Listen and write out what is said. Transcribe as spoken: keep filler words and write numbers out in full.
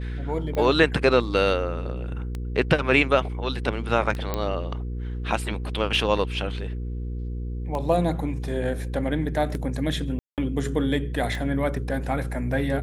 بقول لي بقى. قول لي انت كده ال ايه التمارين بقى، قول لي التمارين بتاعتك عشان انا حاسس اني كنت ماشي غلط مش عارف ليه. والله انا كنت في التمارين بتاعتي كنت ماشي بالنظام البوش بول ليج عشان الوقت بتاعي انت عارف كان ضيق.